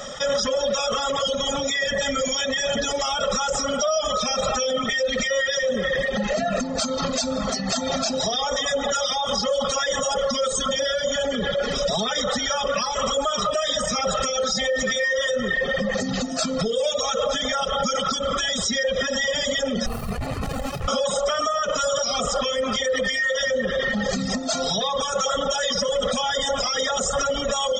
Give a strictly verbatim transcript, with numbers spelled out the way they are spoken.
Жолдаған ұлым едім өнердің арқасында хақтан берген. Халемді ақ жолтайлап көсілейін, айтияп арғымақтай сақтар желген. Болаттияп бүркіттей серпілейін, қостанаты аспан керген. Абадандай жортайын аястында